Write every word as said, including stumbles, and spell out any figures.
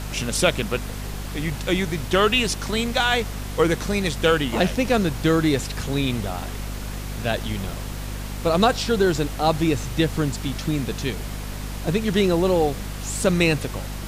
in a second, but are you are you the dirtiest clean guy or the cleanest dirty guy? I think I'm the dirtiest clean guy that you know. But I'm not sure there's an obvious difference between the two. I think you're being a little semantical.